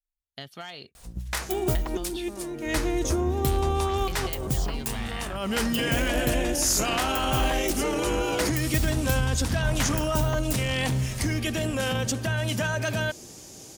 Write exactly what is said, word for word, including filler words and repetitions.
That's right. That's so true. It's definitely a rap.